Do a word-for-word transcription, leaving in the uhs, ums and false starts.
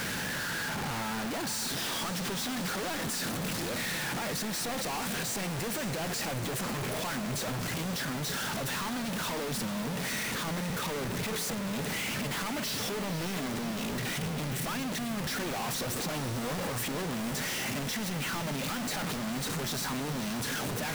Uh, yes, one hundred percent correct. Yep. All right, so he starts off saying different decks have different requirements in terms of how many colors they need, how many colored pips they need, and how much total mana they need, and fine-tuning the trade-offs of playing more or fewer lands, and choosing how many untapped lands versus how many lands with